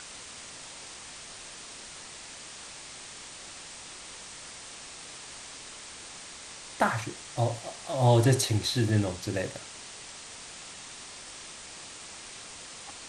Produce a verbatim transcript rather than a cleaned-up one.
大学哦哦，在寝室那种之类的。